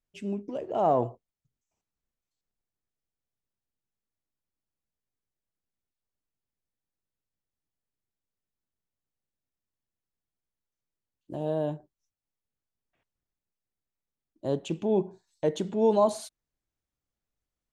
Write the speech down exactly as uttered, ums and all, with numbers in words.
muito legal. É, é tipo, é tipo o nosso.